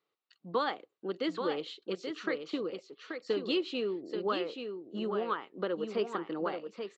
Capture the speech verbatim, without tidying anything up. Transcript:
But with this but wish, it's a trick wish, to it. It's a trick so it gives you so what gives you, you what want, but it would take want, something away. It would take